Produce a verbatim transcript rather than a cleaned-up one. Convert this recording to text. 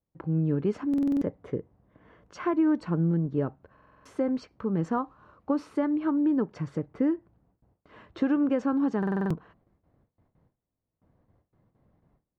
복요리 삼 세트, 차류 전문기업 꽃샘 식품에서 꽃샘 현미녹차 세트, 주름 개선 화장품